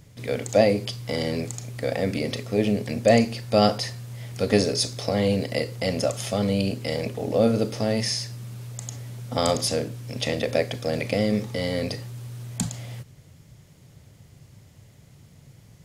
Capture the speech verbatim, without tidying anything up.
go to bake and go ambient occlusion and bake, but because it's a plane it ends up funny and all over the place. Um, so change it back to Blender Game and